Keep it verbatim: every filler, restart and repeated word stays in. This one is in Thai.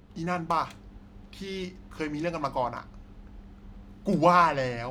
อีนั่นป่ะที่เคยมีเรื่องกันมาก่อนอ่ะกูว่าแล้ว